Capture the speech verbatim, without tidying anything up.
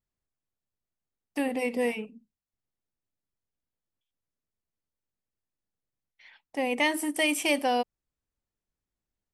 对对对对，但是这一切都